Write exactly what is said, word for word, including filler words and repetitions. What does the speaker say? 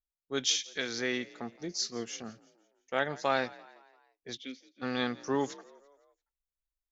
which is a complete solution. Dragonfly is just an improved